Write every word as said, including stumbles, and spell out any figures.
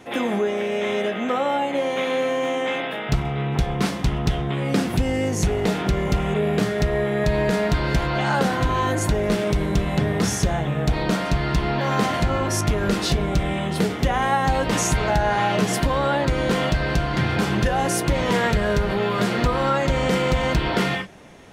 The weight of morning, revisit later, our lines that intersect. My hopes can change without the slightest warning. In the span of